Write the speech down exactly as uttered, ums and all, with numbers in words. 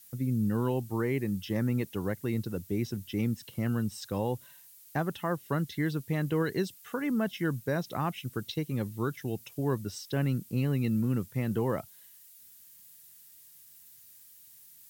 heavy neural braid and jamming it directly into the base of James Cameron's skull, Avatar Frontiers of Pandora is pretty much your best option for taking a virtual tour of the stunning alien moon of Pandora.